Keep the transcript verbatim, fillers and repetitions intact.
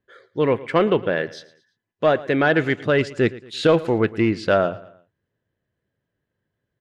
little trundle beds, but they might have replaced the sofa with these uh,